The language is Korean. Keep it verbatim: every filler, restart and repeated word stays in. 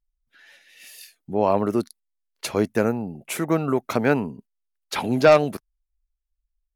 뭐 아무래도 저희 때는 출근룩 하면 정장부